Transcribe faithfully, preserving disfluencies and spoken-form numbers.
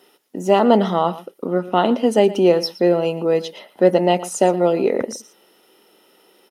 Zamenhof refined his ideas for language for the next several years.